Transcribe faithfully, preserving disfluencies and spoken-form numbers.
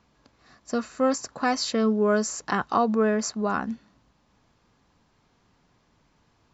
The first question was an obvious one.